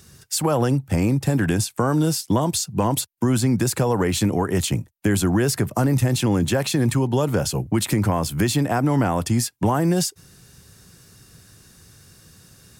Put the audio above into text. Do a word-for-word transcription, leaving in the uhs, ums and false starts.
swelling, pain, tenderness, firmness, lumps, bumps, bruising, discoloration, or itching. There's a risk of unintentional injection into a blood vessel, which can cause vision abnormalities, blindness,